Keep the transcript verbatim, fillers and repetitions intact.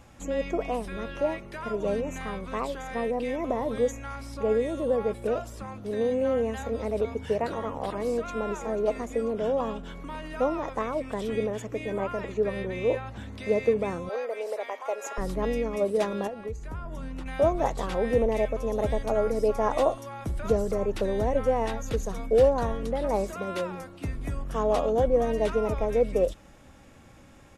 Si itu enak ya, kerjanya santai, seragamnya bagus, gajinya juga gede. Ini nih yang sering ada di pikiran orang-orang yang cuma bisa lihat hasilnya doang. Lo gak tahu kan gimana sakitnya mereka berjuang dulu, jatuh bangun demi mendapatkan seragam yang lo bilang bagus. Lo gak tahu gimana repotnya mereka kalau udah B K O, jauh dari keluarga, susah pulang, dan lain sebagainya. Kalau lo bilang gaji mereka gede,